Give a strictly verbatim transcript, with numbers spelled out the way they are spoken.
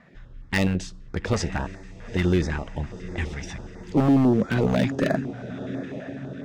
And because of that, they lose out on everything. Ooh, I like that.